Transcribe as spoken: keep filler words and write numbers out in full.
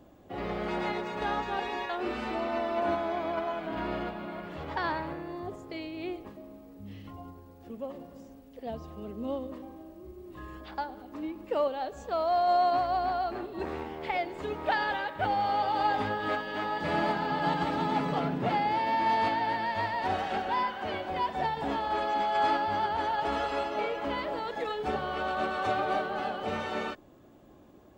Tu voz transformó a mi corazón en su caracol. Porque me pintas al mar y que no te olvidas.